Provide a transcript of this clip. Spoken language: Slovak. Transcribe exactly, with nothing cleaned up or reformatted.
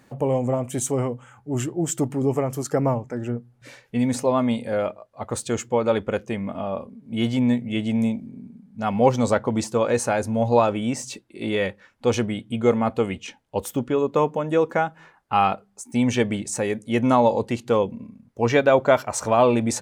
Napoleon v rámci svojho už ústupu do Francúzska mal. Takže... Inými slovami, ako ste už povedali predtým, jediný, jediný na možnosť, ako by z toho es a es mohla výjsť, je to, že by Igor Matovič odstúpil do toho pondelka a s tým, že by sa jednalo o týchto požiadavkách a schválili by sa